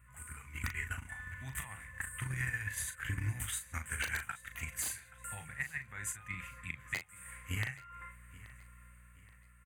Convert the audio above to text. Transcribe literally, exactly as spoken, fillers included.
gledamo. V torek. To je skrivnostna dežela ptic. Ob enaindvajsetih in pet je